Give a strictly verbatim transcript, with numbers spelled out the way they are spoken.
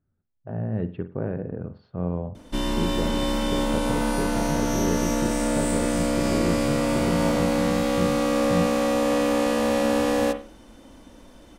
É, tipo, é, eu só fiz a, eu só conheci o tabuleiro de fazer alguns bilhetes e tudo mais, né? Que, sim.